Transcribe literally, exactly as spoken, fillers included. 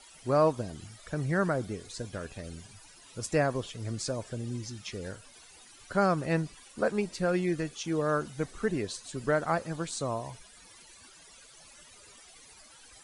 "Well, then, come here, my dear," said D'Artagnan, establishing himself in an easy chair. "Come, and let me tell you that you are the prettiest soubrette I ever saw."